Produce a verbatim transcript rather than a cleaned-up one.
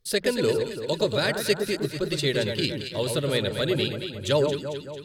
సెకన్లో ఒక వాట్ శక్తి ఉత్పత్తి చేయడానికి అవసరమైన పనిని జౌల్